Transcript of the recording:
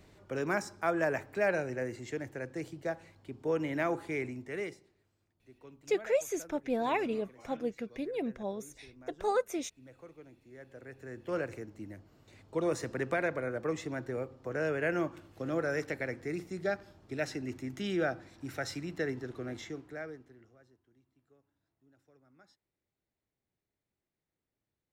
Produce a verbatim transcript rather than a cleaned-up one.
Pero además habla a las claras de la decisión estratégica que pone en auge el interés. To increase the popularity of public opinion polls, the politicians... Y mejor conectividad terrestre de toda la Argentina. Córdoba se prepara para la próxima temporada de verano con obras de esta característica que la hacen distintiva y facilita la interconexión clave entre los valles turísticos de una forma más...